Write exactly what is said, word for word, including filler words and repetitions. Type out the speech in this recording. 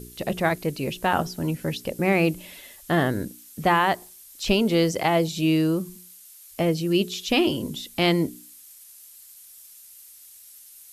attracted to your spouse when you first get married. Um, that changes as you as you each change. And